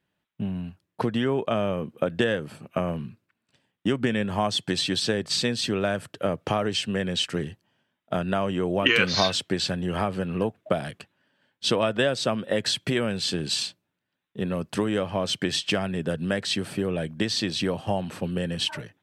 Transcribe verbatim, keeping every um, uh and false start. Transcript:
Mm. Could you, uh, uh, Dev, um, you've been in hospice, you said, since you left uh, parish ministry, uh, now you're working yes. hospice and you haven't looked back. So are there some experiences, you know, through your hospice journey that makes you feel like this is your home for ministry?